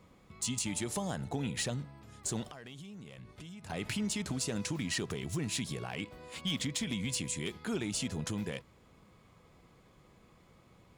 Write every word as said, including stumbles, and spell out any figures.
其解决方案供应商从二零一一年第一台拼接图像处理设备问世以来，一直致力于解决各类系统中的